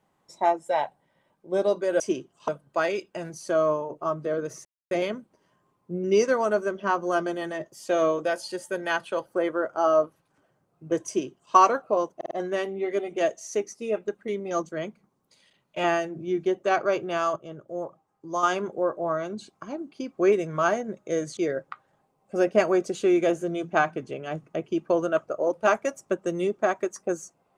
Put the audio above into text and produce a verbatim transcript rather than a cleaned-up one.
has that little bit of tea of bite, and so um, they're the same. Neither one of them have lemon in it, so that's just the natural flavor of the tea, hot or cold. And then you're going to get sixty of the pre-meal drink, and you get that right now in or lime or orange. I keep waiting. Mine is here because I can't wait to show you guys the new packaging. I, I keep holding up the old packets, but the new packets, because